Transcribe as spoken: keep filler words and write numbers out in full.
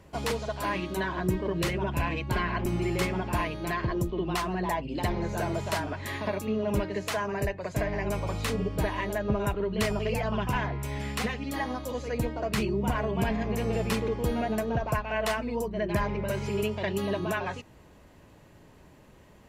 Ako sa kahit na anong problema, kahit na anong dilema, kahit na anong tumama, lagi lang nasama-sama. Harapin ng magkasama, nagpasan lang ang pagsubok, daanan mga problema. Kaya mahal, lagi lang ako sa iyong tabi, umaraw man hanggang gabi, tutulman ng napakarami. Huwag na natin pansinin kanilang mga